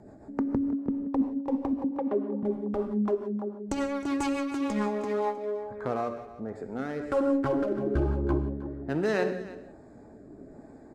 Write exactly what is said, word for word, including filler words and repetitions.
Cut off makes it nice. And then